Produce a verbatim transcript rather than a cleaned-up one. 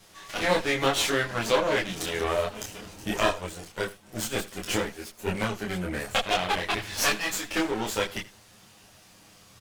Yeah, the mushroom risotto did you, uh... Yeah, oh, it, was a, it was just a treat. It melted in the mouth. Oh, okay. And it's a killer also kick.